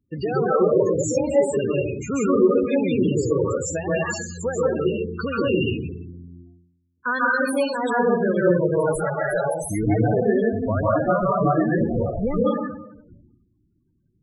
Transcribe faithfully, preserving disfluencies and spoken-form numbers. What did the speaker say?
To download the True Convenience Store. Fast, friendly, clean. Honestly, I love the deliverable ourselves. You have it. Why not? Yeah.